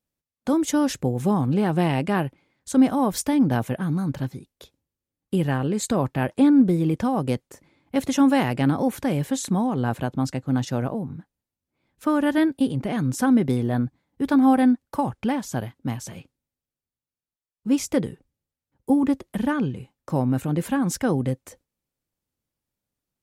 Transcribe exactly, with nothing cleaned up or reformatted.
De körs på vanliga vägar som är avstängda för annan trafik. I rally startar en bil i taget eftersom vägarna ofta är för smala för att man ska kunna köra om. Föraren är inte ensam i bilen utan har en kartläsare med sig. Visste du? Ordet rally kommer från det franska ordet